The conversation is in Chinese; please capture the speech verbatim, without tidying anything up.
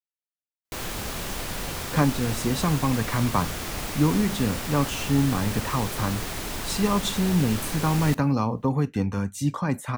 看着斜上方的看板，犹豫着要吃哪一个套餐，是要吃每次到麦当劳都会点的鸡块餐，